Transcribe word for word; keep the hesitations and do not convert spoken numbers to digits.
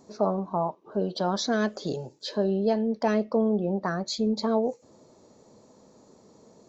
放學去咗沙田翠欣街公園打韆鞦